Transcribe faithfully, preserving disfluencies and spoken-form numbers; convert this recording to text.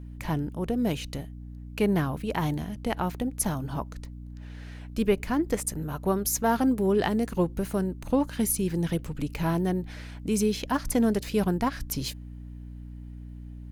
kann oder möchte, genau wie einer, der auf dem Zaun hockt. Die bekanntesten Mugwumps waren wohl eine Gruppe von progressiven Republikanern, die sich achtzehnhundertvierundachtzig